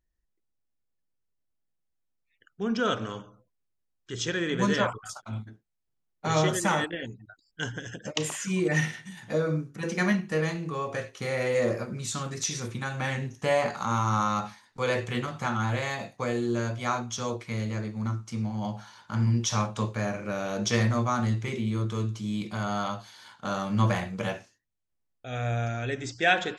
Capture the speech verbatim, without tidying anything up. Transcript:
Buongiorno, piacere di Buongiorno, rivederla. Salve. Uh, Piacere di salve. rivederla. Eh, sì, eh, ehm, praticamente vengo perché mi sono deciso finalmente a voler prenotare quel viaggio che le avevo un attimo annunciato per eh, Genova nel periodo di eh, eh, novembre. Eh, le dispiace